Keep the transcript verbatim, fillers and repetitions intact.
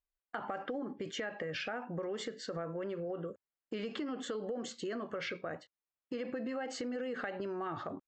А потом, печатая шаг, броситься в огонь и воду. Или кинуться лбом в стену прошипать. Или побивать семерых одним махом.